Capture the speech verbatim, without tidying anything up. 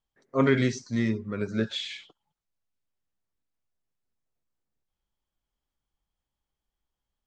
اون ريليست ليه ما نزلتش؟